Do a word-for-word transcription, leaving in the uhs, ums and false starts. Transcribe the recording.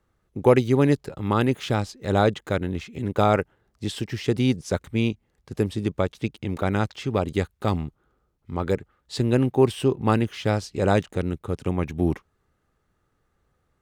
گۅڈٕ یہِ ؤنِتھ مانیک شاہس علاج کرنہٕ نِش اِنکار زِ سُہ چھُ شدیٖد زخمی تہٕ تمہِ سٕنٛدِ بچنٕکۍ اِمکانات چھِ واریاہ کم، مگر سنگھن کوٚر سُہ مانیک شاہس علاج کرنہٕ خٲطرٕ مجبوٗر۔